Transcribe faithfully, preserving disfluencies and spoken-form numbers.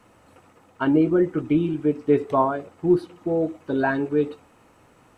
Unable to deal with this boy who spoke the language.